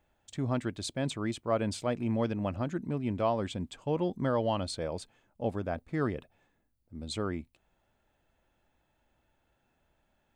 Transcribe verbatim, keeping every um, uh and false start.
two hundred dispensaries brought in slightly more than one hundred million dollars in total marijuana sales over that period. The Missouri